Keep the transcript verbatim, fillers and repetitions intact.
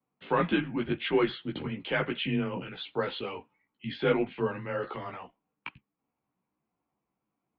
Fronted with a choice between cappuccino and espresso, he settled for an Americano.